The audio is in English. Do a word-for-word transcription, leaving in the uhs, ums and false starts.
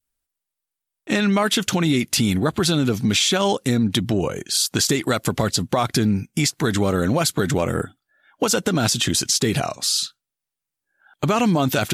In March of twenty eighteen, Representative Michelle M. Du Bois, the state rep for parts of Brockton, East Bridgewater, and West Bridgewater, was at the Massachusetts State House. About a month after